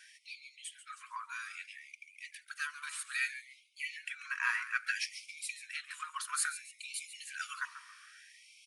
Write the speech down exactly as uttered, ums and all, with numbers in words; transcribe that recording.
بالنسبه للحوار ده يعني انت بتعمل بس بلان يعني ممكن ابدا اشوف كيسز ان ديفلوبرز مثلا كيسز في الاول